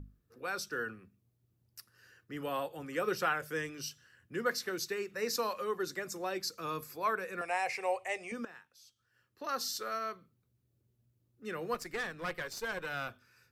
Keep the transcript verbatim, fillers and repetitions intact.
Western. Meanwhile, on the other side of things, New Mexico State, they saw overs against the likes of Florida International and UMass. Plus, uh, you know, once again, like I said, uh,